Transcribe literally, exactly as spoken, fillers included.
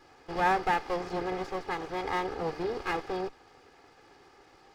Web, that is Human Resource Management, and O B, I think